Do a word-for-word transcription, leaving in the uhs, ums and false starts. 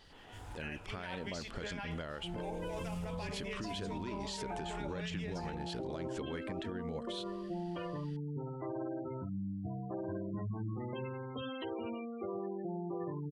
than repine at my present embarrassment, since it proves at least that this wretched woman is at length awakened to remorse.